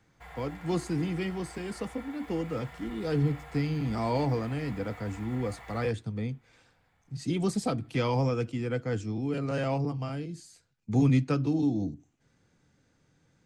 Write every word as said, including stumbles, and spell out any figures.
Pode você vir, vem você e sua família toda. Aqui a gente tem a orla, né, de Aracaju, as praias também. E você sabe que a orla daqui de Aracaju, ela é a orla mais bonita do